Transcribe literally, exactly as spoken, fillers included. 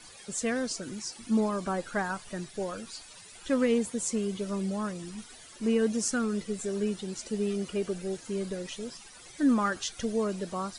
the Saracens, more by craft than force, to raise the siege of Amorium, Leo disowned his allegiance to the incapable Theodosius, and marched toward the Bosphorus.